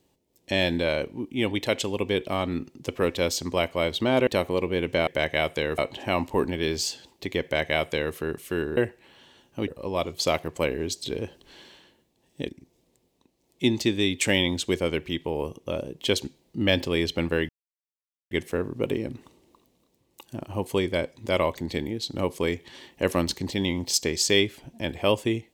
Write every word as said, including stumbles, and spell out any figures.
And, uh, you know, we touch a little bit on the protests and Black Lives Matter. Talk a little bit about back out there, about how important it is to get back out there for, for a lot of soccer players to into the trainings with other people. Uh, just mentally has been very good for everybody. And uh, hopefully that, that all continues. And hopefully everyone's continuing to stay safe and healthy.